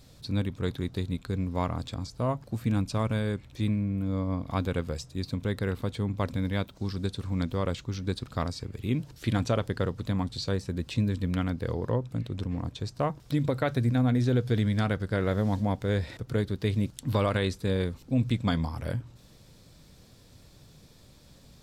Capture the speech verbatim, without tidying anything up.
scenariul proiectului tehnic în vara aceasta, cu finanțare prin A D R Vest. Este un proiect care îl facem în parteneriat cu județul Hunedoara și cu județul Cara-Severin. Finanțarea pe care o putem accesa este de cincizeci de milioane de euro pentru drumul acesta. Din păcate, din analizele preliminare pe care le avem acum pe, pe proiectul tehnic, valoarea este un pic mai mare.